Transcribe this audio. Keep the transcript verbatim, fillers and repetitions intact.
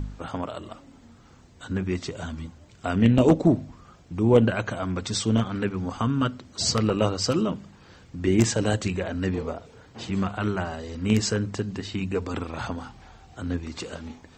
rahamar Allah. Annabi ya ce amin. Amin na uku, duk wanda aka ambaci sunan annabi Muhammad sallallahu alaihi wasallam bai yi salati ga annabi ba, shi ma Allah ya nisantar da shi gabar rahama. Annabi ya ce amin.